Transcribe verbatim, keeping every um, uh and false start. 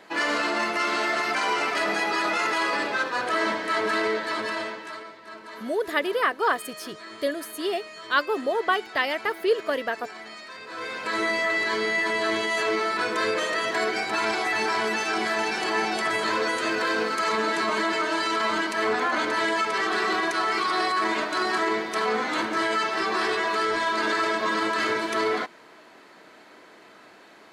ମୁଁ ଧାଡ଼ିରେ ଆଗ ଆସିଛି, ତେଣୁ ସିଏ ଆଗ ମୋ ବାଇକ୍ ଟାୟାର୍‌ଟା ଫିଲ୍ କରିବା କଥା।